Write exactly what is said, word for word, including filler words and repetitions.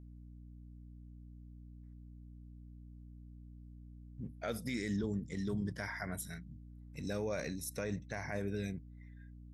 قصدي اللون اللون بتاعها مثلا، اللي هو الستايل بتاعها مثلا.